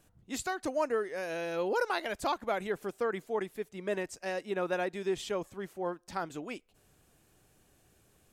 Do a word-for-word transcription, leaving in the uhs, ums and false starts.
you start to wonder, uh, what am I going to talk about here for thirty, forty, fifty minutes, uh, you know, that I do this show three, four times a week?